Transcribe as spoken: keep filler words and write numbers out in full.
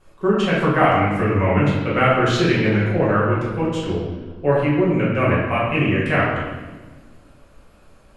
Crouch had forgotten for the moment about her sitting in the corner with the footstool, or he wouldn't have done it on any account.